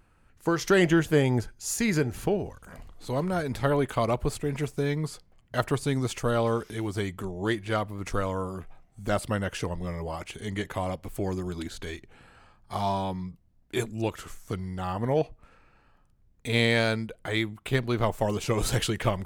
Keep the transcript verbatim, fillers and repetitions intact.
for Stranger Things Season four. So I'm not entirely caught up with Stranger Things. After seeing this trailer, it was a great job of a trailer. That's my next show I'm going to watch and get caught up before the release date. Um, it looked phenomenal. And I can't believe how far the show has actually come.